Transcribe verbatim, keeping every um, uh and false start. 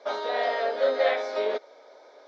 Stand next to you.